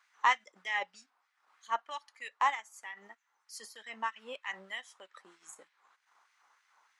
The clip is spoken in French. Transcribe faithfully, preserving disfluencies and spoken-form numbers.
Ad-Dhabi rapporte que Al-Hassan se serait marié à neuf reprises.